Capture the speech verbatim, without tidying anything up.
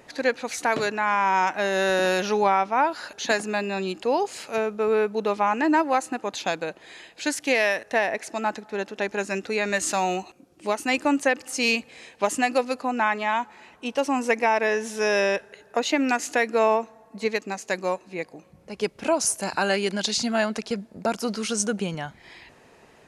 które powstały na y, Żuławach przez menonitów, y, były budowane na własne potrzeby. Wszystkie te eksponaty, które tutaj prezentujemy, są własnej koncepcji, własnego wykonania i to są zegary z osiemnastego dziewiętnastego wieku. Takie proste, ale jednocześnie mają takie bardzo duże zdobienia.